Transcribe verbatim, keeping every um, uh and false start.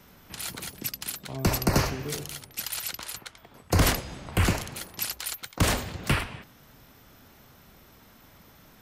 아, 근데